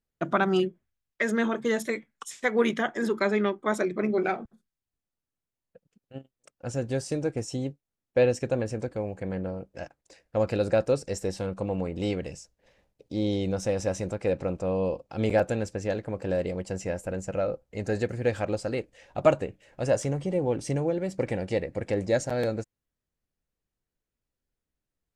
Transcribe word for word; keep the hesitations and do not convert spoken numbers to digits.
Para mí es mejor que ella esté segurita en su casa y no pueda salir por ningún lado. Mm, O sea, yo siento que sí, pero es que también siento que como que menos, ah, como que los gatos este, son como muy libres. Y no sé, o sea, siento que de pronto a mi gato en especial como que le daría mucha ansiedad estar encerrado. Y entonces yo prefiero dejarlo salir. Aparte, o sea, si no quiere, vol- si no vuelves, porque no quiere, porque él ya sabe dónde